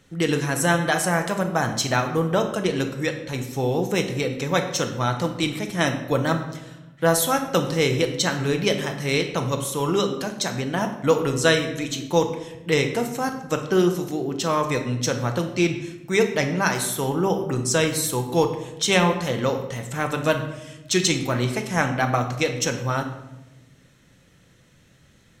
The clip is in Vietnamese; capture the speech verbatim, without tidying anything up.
Điện lực Hà Giang đã ra các văn bản chỉ đạo đôn đốc các điện lực huyện, thành phố về thực hiện kế hoạch chuẩn hóa thông tin khách hàng của năm, rà soát tổng thể hiện trạng lưới điện hạ thế, tổng hợp số lượng các trạm biến áp, lộ đường dây, vị trí cột để cấp phát vật tư phục vụ cho việc chuẩn hóa thông tin, quy ước đánh lại số lộ đường dây, số cột, treo, thẻ lộ, thẻ pha vân vân. Chương trình quản lý khách hàng đảm bảo thực hiện chuẩn hóa